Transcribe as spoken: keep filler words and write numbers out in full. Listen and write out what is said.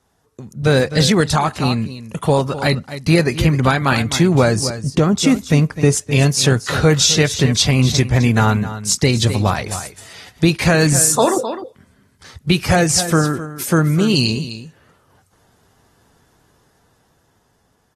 The, the as you were talking, Nicole, the idea that came to my mind too was, don't you think this answer could shift and change depending on stage of life? Because, because for for me,